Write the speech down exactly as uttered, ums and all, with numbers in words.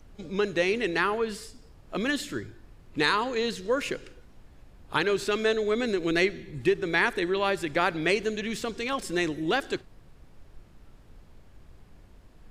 mundane, and now is a ministry. Now is worship. I know some men and women that when they did the math, they realized that God made them to do something else, and they left a